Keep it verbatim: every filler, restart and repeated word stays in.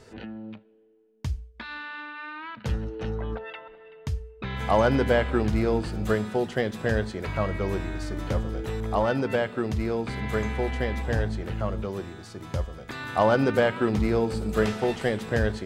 I'll end the backroom deals and bring full transparency and accountability to city government. I'll end the backroom deals and bring full transparency and accountability to city government. I'll end the backroom deals and bring full transparency